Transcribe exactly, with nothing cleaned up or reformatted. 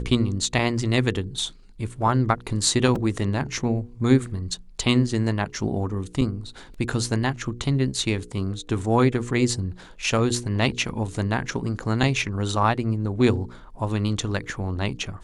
opinion stands in evidence, if one but consider with the natural movement tends in the natural order of things, because the natural tendency of things devoid of reason shows the nature of the natural inclination residing in the will of an intellectual nature.